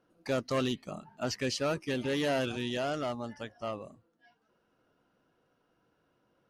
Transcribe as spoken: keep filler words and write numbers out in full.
Catòlica, es queixava que el rei Arrià la maltractava.